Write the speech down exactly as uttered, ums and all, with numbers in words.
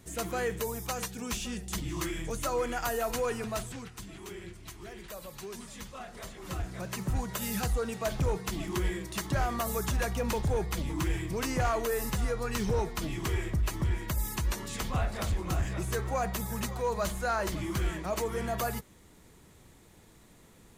Survive we pass through shit. Osaona ayawoye masuti. Yalikava bosi. Patifuti haso ni patopu. Chitama ngochira kembo kopu. Muri yawe ndiye muri hopu. Isekwatu kuliko Vasai. Abo bena bali